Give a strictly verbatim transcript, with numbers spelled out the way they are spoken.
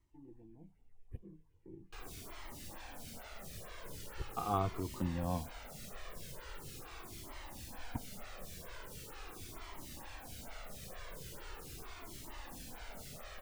아, 그렇군요.